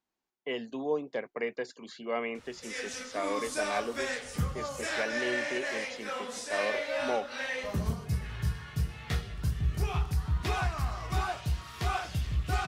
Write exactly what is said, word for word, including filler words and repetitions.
El dúo interpreta exclusivamente sintetizadores análogos, especialmente el sintetizador Moog.